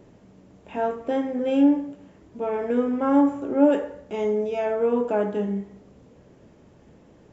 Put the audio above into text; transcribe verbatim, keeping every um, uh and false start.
Pelton Link Bournemouth Road and Yarrow Garden